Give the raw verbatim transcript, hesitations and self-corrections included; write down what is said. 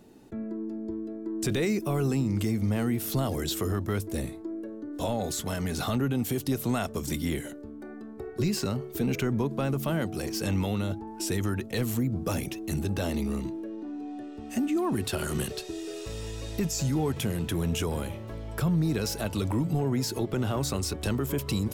Today, Arlene gave Mary flowers for her birthday. Paul swam his one hundred fiftieth lap of the year. Lisa finished her book by the fireplace, and Mona savored every bite in the dining room. And your retirement. It's your turn to enjoy. Come meet us at Le Groupe Maurice Open House on September fifteenth